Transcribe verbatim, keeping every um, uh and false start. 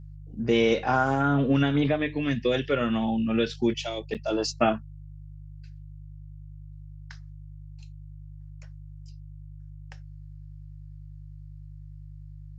De, ah, una amiga me comentó él, pero no, no lo he escuchado. ¿Qué tal está?